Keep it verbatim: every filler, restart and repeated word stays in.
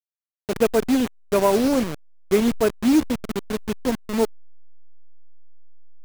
когда побилась в Гаваоне, и они побиты были пред лицом